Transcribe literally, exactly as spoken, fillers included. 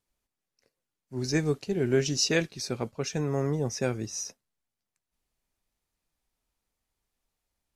Vous évoquez le logiciel qui sera prochainement mis en service.